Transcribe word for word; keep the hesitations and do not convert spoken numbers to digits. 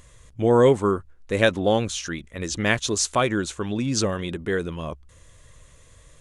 Moreover, they had Longstreet and his matchless fighters from Lee's army to bear them up.